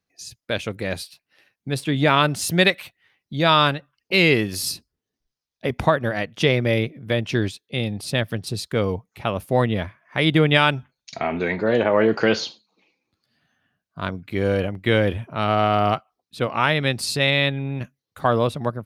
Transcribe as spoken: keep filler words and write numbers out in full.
special guest, Mister Jan Smidik. Jan is a partner at J M A Ventures in San Francisco, California. How you doing, Jan? I'm doing great. How are you, Chris? I'm good. I'm good. Uh, so I am in San Carlos. I'm working